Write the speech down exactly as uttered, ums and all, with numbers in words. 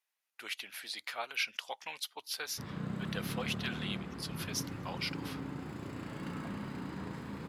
Durch den physikalischen Trocknungsprozess wird der feuchte Lehm zum festen Baustoff.